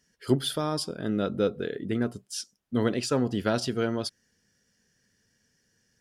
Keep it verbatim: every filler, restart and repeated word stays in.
groepsfase. En dat, dat, ik denk dat het nog een extra motivatie voor hem was